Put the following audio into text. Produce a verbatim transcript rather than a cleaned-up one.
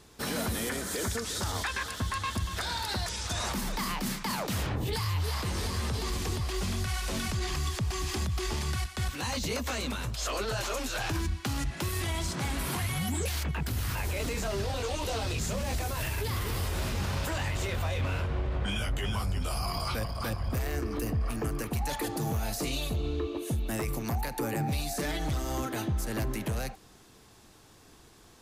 Journey into sound. Flash F M. Són les onze. Aquest és el número u de l'emissora que mana. Flash F M. La que manda. Vente y no te quites que tú así. Me dijo man que tú eres mi señora. Se la tiró de